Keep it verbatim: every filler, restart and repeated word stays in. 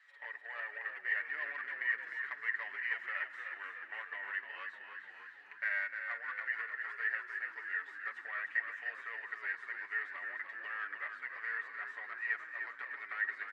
on where I wanted to be. I knew I wanted to be at this company called E F X, where Mark already was, and I wanted to be there because they had Synclaviers. That's why I came to Full Sail, because they had Synclaviers, and I wanted to learn about Synclaviers, and I saw that E F X. I looked up in the magazine